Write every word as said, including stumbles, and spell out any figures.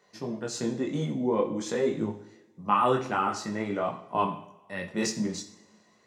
der sendte E U og U S A jo meget klare signaler om, at Vesten vil